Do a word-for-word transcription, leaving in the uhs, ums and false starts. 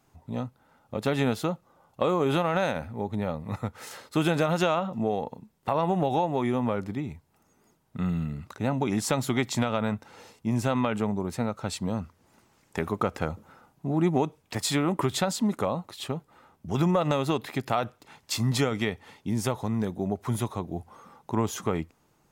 그냥 어, 잘 지냈어? 아유 여전하네. 뭐 그냥 소주 한잔 하자. 뭐 밥 한번 먹어. 뭐 이런 말들이 음 그냥 뭐 일상 속에 지나가는 인사말 정도로 생각하시면 될 것 같아요. 우리 뭐 대체적으로 그렇지 않습니까? 그렇죠? 모든 만나면서 어떻게 다 진지하게 인사 건네고 뭐 분석하고 그럴 수가 있,